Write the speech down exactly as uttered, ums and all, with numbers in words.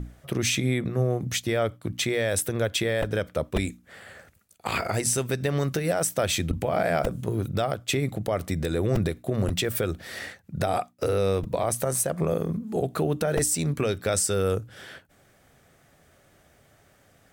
și nu știa ce e aia stânga, ce e aia dreapta. Păi hai să vedem întâi asta și după aia, da, ce e cu partidele, unde, cum, în ce fel. Dar asta înseamnă o căutare simplă ca să